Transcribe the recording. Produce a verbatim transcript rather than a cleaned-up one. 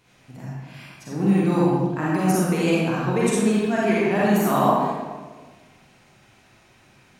자, 오늘도 안경 선배의 마법의 춤이 통하길 바라면서